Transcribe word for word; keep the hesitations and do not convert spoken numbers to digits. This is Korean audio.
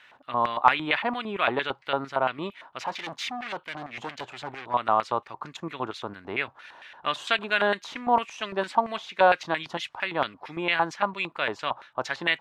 어, 아이의 할머니로 알려졌던 사람이 어, 사실은 친모였다는 유전자 조사 결과가 나와서 더 큰 충격을 줬었는데요. 어, 수사기관은 친모로 추정된 성모 씨가 지난 이천십팔 년 구미의 한 산부인과에서 어, 자신의